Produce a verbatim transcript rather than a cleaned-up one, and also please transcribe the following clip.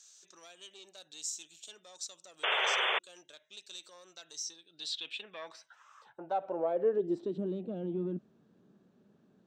provided in the description box of the video, so you can directly click on the description box, the provided registration link, and you will